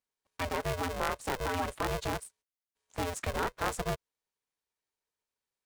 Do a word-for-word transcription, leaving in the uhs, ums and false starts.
and everyone laughs at my unfunny jokes. Things could not possibly